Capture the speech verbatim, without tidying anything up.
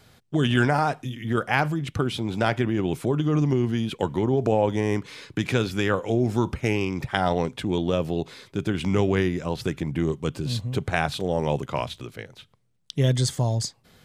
where you're not, your average person is not going to be able to afford to go to the movies or go to a ball game because they are overpaying talent to a level that there's no way else they can do it but to, mm-hmm. to pass along all the cost to the fans. Yeah, it just falls.